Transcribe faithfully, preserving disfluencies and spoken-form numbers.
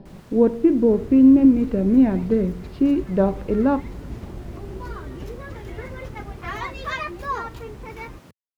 Wot ki bor piny me mita mia adek ci dok ilok